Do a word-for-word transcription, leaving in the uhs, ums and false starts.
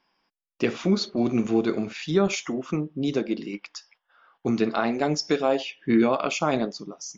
Der Fußboden wurde um vier Stufen niedergelegt, um den Eingangsbereich höher erscheinen zu lassen.